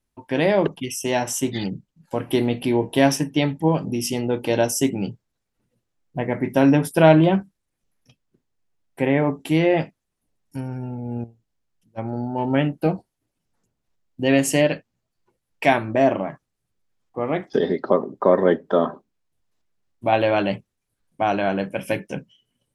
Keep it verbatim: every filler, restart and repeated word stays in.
Creo que sea Sydney, porque me equivoqué hace tiempo diciendo que era Sydney. La capital de Australia, creo que, mm, dame un momento, debe ser Canberra, ¿correcto? Sí, cor- correcto. Vale, vale, vale, vale, perfecto.